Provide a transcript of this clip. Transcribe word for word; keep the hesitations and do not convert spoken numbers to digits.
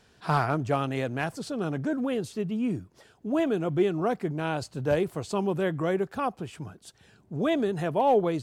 Hi, I'm John Ed Matheson, and a good Wednesday to you. Women are being recognized today for some of their great accomplishments. Women have always